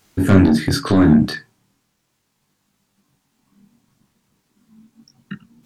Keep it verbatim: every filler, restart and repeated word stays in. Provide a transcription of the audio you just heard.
defended his client.